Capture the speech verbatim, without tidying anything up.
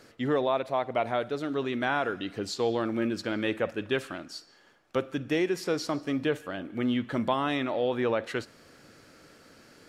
You hear a lot of talk about how it doesn't really matter because solar and wind is going to make up the difference. But the data says something different. When you combine all the electricity